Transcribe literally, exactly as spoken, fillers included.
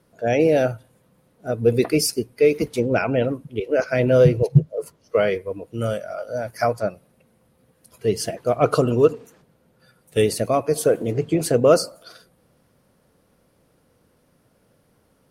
cái uh, bởi vì cái cái cái triển lãm này nó diễn ra hai nơi, một ở Footscray và một nơi ở uh, Carlton, thì sẽ có ở uh, Collingwood, thì sẽ có cái những cái chuyến xe bus